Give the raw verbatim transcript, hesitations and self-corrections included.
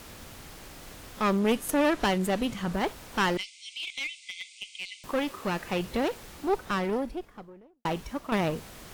অমৃতসৰৰ পাঞ্জাবী ধাবাত পালক পনীৰ আৰু নান একেলগ কৰি খোৱা খাদ্যই মোক আৰু অধিক খাবলৈ বাধ্য কৰায়।